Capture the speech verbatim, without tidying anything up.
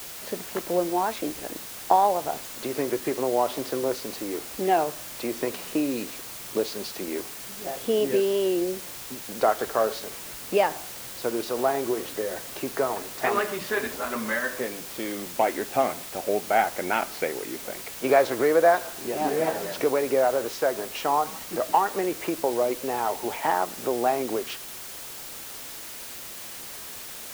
to the people in Washington, all of us. Do you think that people in Washington listen to you? No. Do you think he listens to you? Yes. He yes. being? Doctor Carson. Yes. So there's a language there. Keep going. And like you said, it's not American to bite your tongue, to hold back and not say what you think. You guys agree with that? Yes. Yeah. Yeah. Yeah. It's a good way to get out of the segment. Sean, there aren't many people right now who have the language